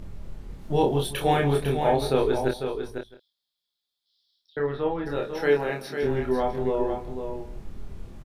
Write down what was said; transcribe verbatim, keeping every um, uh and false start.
What was toying with him also is that, so is that there was always a Trey Lance and Jimmy Garoppolo